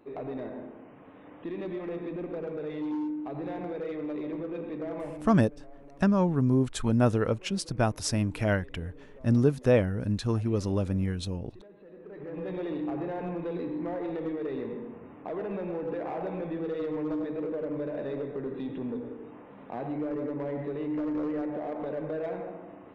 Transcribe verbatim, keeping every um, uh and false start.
From it, Emo removed to another of just about the same character and lived there until he was eleven years old.